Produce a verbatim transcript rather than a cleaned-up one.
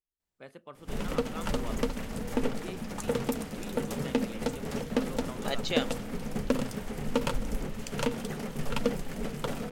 वैसे परसों तो ना काम करवा दो। अच्छा